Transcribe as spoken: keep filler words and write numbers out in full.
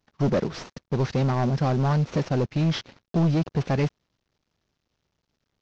روبروست. به گفته مقامات آلمان سه سال پیش او یک پسر